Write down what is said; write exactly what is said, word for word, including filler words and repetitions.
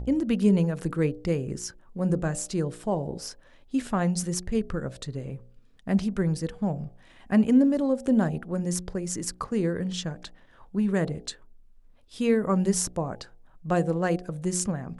In the beginning of the great days, when the Bastille falls, he finds this paper of today, and he brings it home. And in the middle of the night, when this place is clear and shut, we read it. Here on this spot, by the light of this lamp,